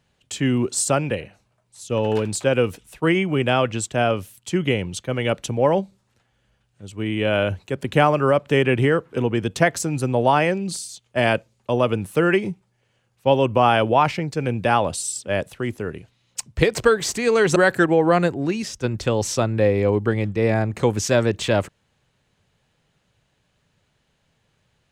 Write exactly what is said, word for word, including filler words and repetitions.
to Sunday. So instead of three, we now just have two games coming up tomorrow. As we uh, get the calendar updated here, it'll be the Texans and the Lions at eleven thirty, followed by Washington and Dallas at three thirty. Pittsburgh Steelers record will run at least until Sunday. We bring in Dan Kovacevic. Uh,